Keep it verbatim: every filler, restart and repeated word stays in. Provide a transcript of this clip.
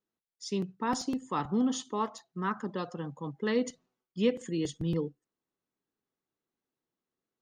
Syn passje foar hûnesport makke dat er in kompleet diepfriesmiel